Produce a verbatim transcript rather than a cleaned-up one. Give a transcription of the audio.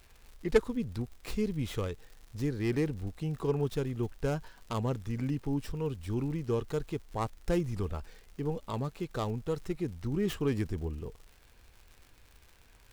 এটা খুবই দুঃখের বিষয় যে রেলের বুকিং কর্মচারী লোকটা আমার দিল্লি পৌঁছনোর জরুরি দরকারকে পাত্তাই দিল না এবং আমাকে কাউন্টার থেকে দূরে সরে যেতে বলল।